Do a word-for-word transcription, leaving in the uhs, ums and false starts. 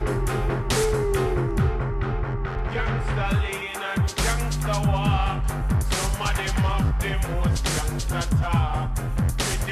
Gangsta lean and gangsta walk. Some of them have the most gangsta talk.